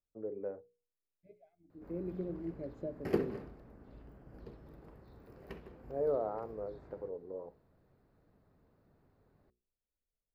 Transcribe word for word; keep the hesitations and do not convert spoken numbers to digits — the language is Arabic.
الحمد لله. كنت قايل لي كده ان انت هتسافر كده. ايوه يا عم عايز اسافر والله.